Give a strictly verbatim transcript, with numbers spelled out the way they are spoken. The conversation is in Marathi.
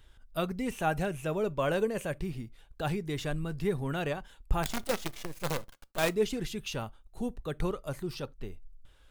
अगदी साध्या जवळ बाळगण्यासाठीही काही देशांमध्ये होणाऱ्या फाशीच्या शिक्षेसह कायदेशीर शिक्षा खूप कठोर असू शकते.